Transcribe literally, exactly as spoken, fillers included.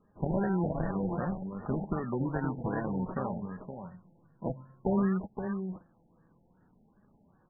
하나님의 마음에서 그렇게 몸된 고향에서 어떤